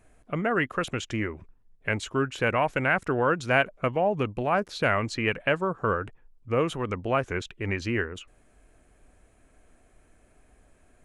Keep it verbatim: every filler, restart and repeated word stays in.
"A Merry Christmas to you," and Scrooge said often afterwards that, of all the blithe sounds he had ever heard, those were the blithest in his ears.